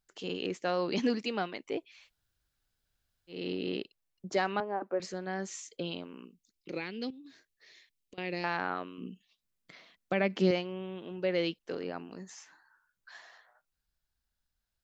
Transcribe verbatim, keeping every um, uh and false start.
que he estado viendo últimamente, eh, llaman a personas em, random para, mm, para que den un veredicto, digamos.